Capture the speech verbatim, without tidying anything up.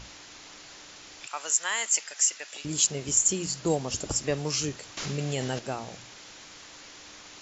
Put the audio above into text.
А вы знаете, как себя прилично вести из дома, чтобы себя мужик мне нагал?